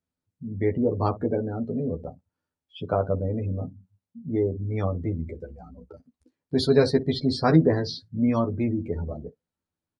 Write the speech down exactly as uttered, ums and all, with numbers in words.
बेटी और बाप के दरमियान तो नहीं होता, शिकाका बैनहिमा ये मियाँ और बीवी के दरमियान होता है। तो इस वजह से पिछली सारी बहस मियाँ और बीवी के हवाले